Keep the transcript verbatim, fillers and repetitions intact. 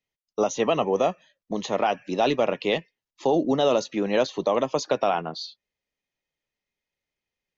La seva neboda, Montserrat Vidal i Barraquer, fou una de les pioneres fotògrafes catalanes.